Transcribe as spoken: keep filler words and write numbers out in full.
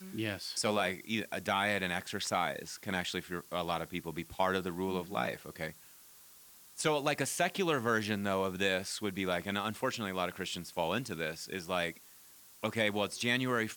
Yes. So like a diet and exercise can actually, for a lot of people, be part of the rule of life. Okay. So like a secular version though of this would be like, and unfortunately a lot of Christians fall into this, is like, okay, well it's January